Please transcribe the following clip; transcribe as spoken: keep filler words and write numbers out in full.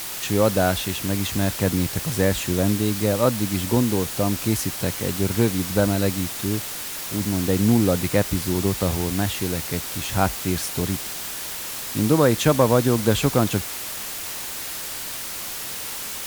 adás és megismerkednétek az első vendéggel, addig is gondoltam, készítek egy rövid bemelegítő, úgymond egy nulladik epizódot, ahol mesélek egy kis háttérsztorit. Én Dobai Csaba vagyok, de sokan csak